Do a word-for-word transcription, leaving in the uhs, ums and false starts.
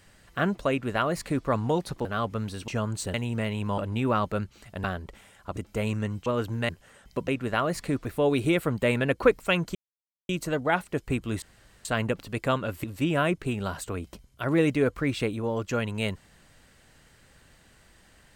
and played with Alice Cooper on multiple albums as Johnson, many, many more, a new album and band. I've been Damon as well as men, but played with Alice Cooper. Before we hear from Damon, a quick thank you to the raft of people who signed up to become a V I P last week. I really do appreciate you all joining in.